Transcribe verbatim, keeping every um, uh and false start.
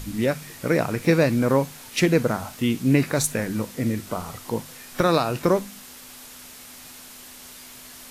famiglia reale che vennero celebrati nel castello e nel parco. Tra l'altro